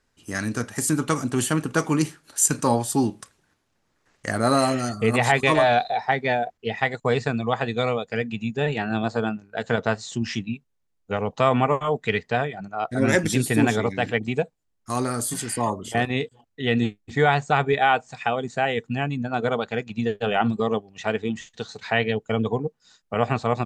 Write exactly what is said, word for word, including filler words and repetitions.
يعني انت تحس ان انت بتاكل، انت مش فاهم انت بتاكل ايه بس انت مبسوط. يعني انا انا هي انا دي حاجه بصراحه لا. حاجه هي حاجه كويسه ان الواحد يجرب اكلات جديده. يعني انا مثلا الاكله بتاعت السوشي دي جربتها مره وكرهتها. يعني انا انا ما انا بحبش ندمت ان انا السوشي جربت يعني. اكله جديده. اه لا السوشي صعب شويه. يعني يعني في واحد صاحبي قعد حوالي ساعه يقنعني ان انا اجرب اكلات جديده. يا عم جرب ومش عارف ايه، مش هتخسر حاجه والكلام ده كله. فروحنا صرفنا